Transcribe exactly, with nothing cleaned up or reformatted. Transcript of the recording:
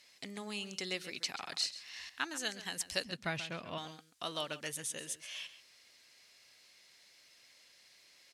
annoying delivery charge. Amazon has put the pressure on a lot of businesses.